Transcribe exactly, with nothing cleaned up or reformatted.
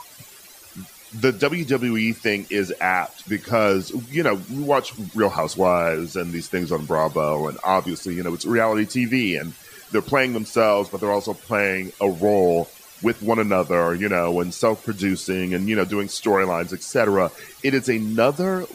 the W W E thing is apt because, you know, we watch Real Housewives and these things on Bravo, and obviously, you know, it's reality T V, and they're playing themselves, but they're also playing a role with one another, you know, and self-producing and, you know, doing storylines, et cetera. It is another